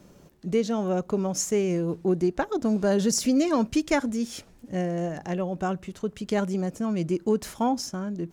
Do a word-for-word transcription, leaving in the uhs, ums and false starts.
Déjà, on va commencer au, au départ. Donc, bah, je suis née en Picardie. Euh, alors, on ne parle plus trop de Picardie maintenant, mais des Hauts-de-France, hein, de